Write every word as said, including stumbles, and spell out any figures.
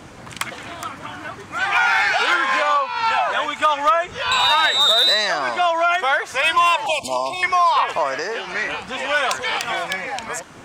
There we go. There we go, Ray. All right. Damn. There we go, Ray. First. Game off. Game off. Oh, it is? Just well.